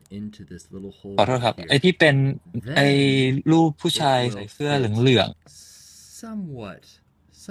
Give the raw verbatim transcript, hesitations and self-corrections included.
into this little hole ขอโทษครับ right ไอ้ here. ที่เป็นไอ้ Then รูปผู้ it ชายใส่ will เสื้อ fit เหลืองๆ somewhat